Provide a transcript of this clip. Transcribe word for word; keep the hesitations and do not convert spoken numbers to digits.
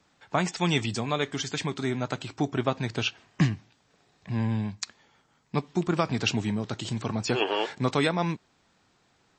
Państwo nie widzą, no ale jak już jesteśmy tutaj na takich półprywatnych też... no półprywatnie też mówimy o takich informacjach, mhm. no to ja mam